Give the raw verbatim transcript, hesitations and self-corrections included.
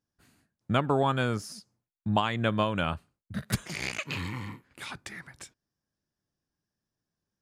Number one is My Nimona. God damn it.